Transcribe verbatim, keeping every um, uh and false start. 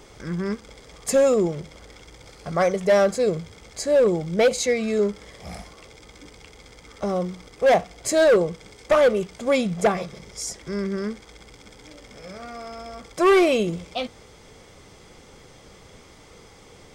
Mm-hmm. Two, I'm writing this down too. Two, make sure you, um, yeah, two, find me three diamonds. Mm-hmm. Uh, three. And